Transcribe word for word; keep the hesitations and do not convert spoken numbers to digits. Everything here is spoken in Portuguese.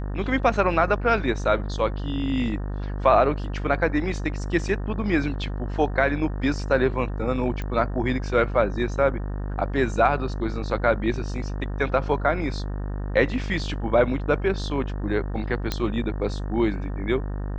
Nunca me passaram nada pra ler, sabe? Só que falaram que, tipo, na academia você tem que esquecer tudo mesmo. Tipo, focar ali no peso que você tá levantando, ou, tipo, na corrida que você vai fazer, sabe? Apesar das coisas na sua cabeça, assim, você tem que tentar focar nisso. É difícil, tipo, vai muito da pessoa, tipo, como que a pessoa lida com as coisas, entendeu?